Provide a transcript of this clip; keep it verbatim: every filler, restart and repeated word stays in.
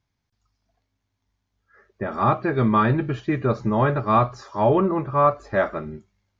Der Rat der Gemeinde besteht aus neun Ratsfrauen und Ratsherren.